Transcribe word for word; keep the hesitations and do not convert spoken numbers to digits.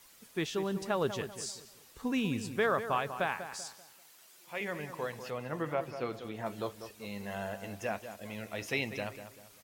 Official intelligence. Please verify facts. Hi, Herman and Corin. So in a number of episodes we have looked in uh, in depth. I mean, I say in depth,